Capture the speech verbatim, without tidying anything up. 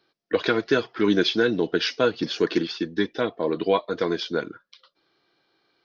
Leur caractère plurinational n'empêche pas qu'ils soient qualifiés d'États par le droit international.